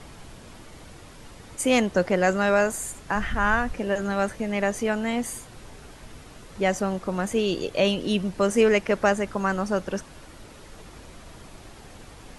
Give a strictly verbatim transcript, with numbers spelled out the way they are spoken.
Siento que las nuevas, ajá, que las nuevas generaciones ya son como así, e imposible que pase como a nosotros.